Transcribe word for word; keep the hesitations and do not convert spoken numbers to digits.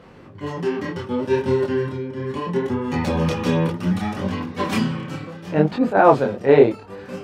In two thousand eight,